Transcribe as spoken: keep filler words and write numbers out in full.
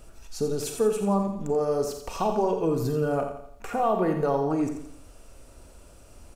So this first one was Pablo Ozuna, probably the least